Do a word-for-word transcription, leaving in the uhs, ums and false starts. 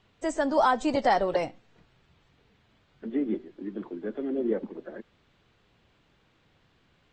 से संधू आज ही रिटायर हो रहे हैं। जी जी जी बिल्कुल, जैसा मैंने भी आपको बताया।